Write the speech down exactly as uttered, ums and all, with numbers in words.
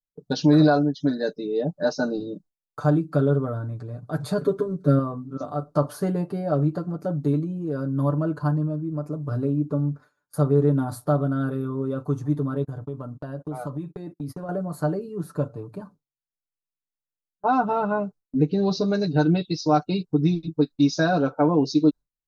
कश्मीरी लाल मिर्च मिल जाती है यार, ऐसा नहीं है। खाली कलर बढ़ाने के लिए। अच्छा तो तुम त- तब से लेके अभी तक मतलब डेली नॉर्मल खाने में भी मतलब भले ही तुम सवेरे नाश्ता बना रहे हो या कुछ भी तुम्हारे घर पे बनता है तो हाँ सभी पे पीसे वाले मसाले ही यूज करते हो क्या? हाँ हाँ हाँ। लेकिन वो सब मैंने घर में पिसवा के ही खुद ही पीसा है और रखा हुआ, उसी को